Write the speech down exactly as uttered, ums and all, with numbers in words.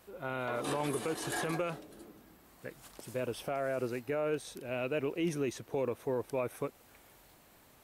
uh, longer bits of timber. That's about as far out as it goes. Uh, that'll easily support a four or five foot